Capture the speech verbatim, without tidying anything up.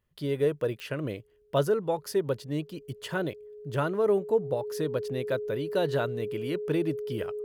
किए गए परीक्षण में पज़ल बॉक्स से बचने की इच्छा ने जानवरों को बॉक्स से बचने का तरीका जानने के लिए प्रेरित किया।